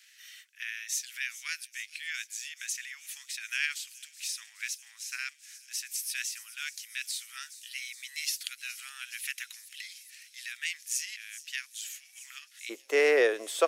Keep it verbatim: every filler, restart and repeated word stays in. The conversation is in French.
Euh, Sylvain Roy du P Q a dit ben, c'est les hauts fonctionnaires surtout qui sont responsables de cette situation-là, qui mettent souvent les ministres devant le fait accompli. Il a même dit, euh, Pierre Dufour, là, était une sorte